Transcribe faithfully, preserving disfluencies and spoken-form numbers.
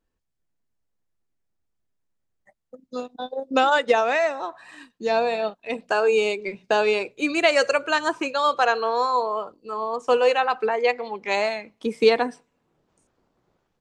No, ya veo, ya veo, está bien, está bien. Y mira, y otro plan así como para no, no solo ir a la playa como que quisieras.